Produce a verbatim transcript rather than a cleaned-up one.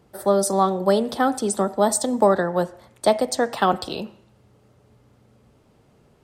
It flows along Wayne County's northwestern border with Decatur County.